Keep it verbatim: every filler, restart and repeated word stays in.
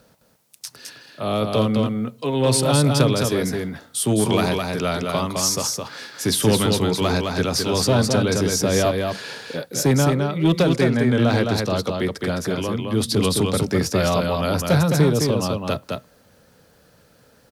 Tuon Los Angelesin suurlähettilään kanssa, siis Suomen suurlähettiläs Los Angelesissa, ja, ja siinä, siinä juteltiin ennen lähetystä aika pitkään silloin, just silloin supertiistai-aamuna, ja sitten hän siinä sanoi, että